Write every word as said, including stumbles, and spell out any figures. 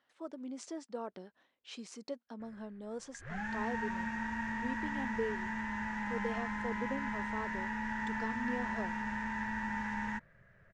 For the minister's daughter, she sitteth among her nurses and tirewomen, weeping and wailing, for they have forbidden her father to come near her.